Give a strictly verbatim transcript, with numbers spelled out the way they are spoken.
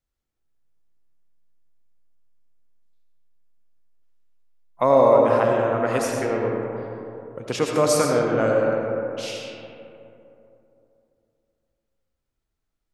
اه، دي حقيقة، انا بحس كده برضه. انت شفت اصلا ال ش-